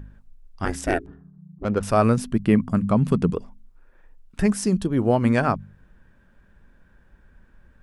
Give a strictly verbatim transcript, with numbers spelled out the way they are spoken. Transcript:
I said, when the silence became uncomfortable. Things seem to be warming up.